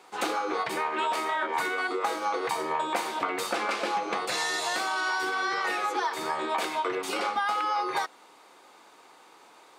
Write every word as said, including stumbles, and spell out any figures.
Keep on